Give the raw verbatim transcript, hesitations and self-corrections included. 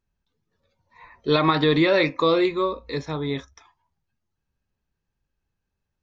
La mayoría del código es abierto.